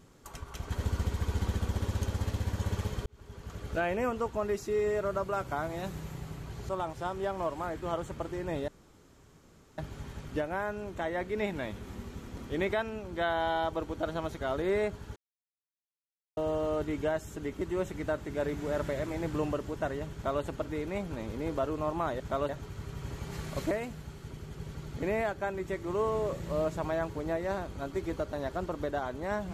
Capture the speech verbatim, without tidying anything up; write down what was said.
Nah, ini untuk kondisi roda belakang ya. Selangsam yang normal itu harus seperti ini ya. Jangan kayak gini nih. Ini kan nggak berputar sama sekali. E, digas sedikit juga sekitar tiga ribu R P M, ini belum berputar ya. Kalau seperti ini nih, ini baru normal ya. Kalau ya. Oke. Ini akan dicek dulu e, sama yang punya ya. Nanti kita tanyakan perbedaannya.